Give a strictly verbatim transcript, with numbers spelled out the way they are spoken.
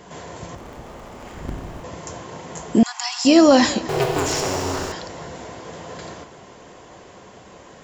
Надоело.